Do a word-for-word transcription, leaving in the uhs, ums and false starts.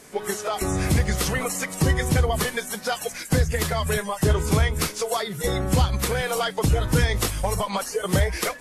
What can stop us? Niggas dream of six figures, handle our business and job us. Fans can't comprehend my ghetto slang, so why you hating, plotting, planning a life for better things? All about my cheddar, man.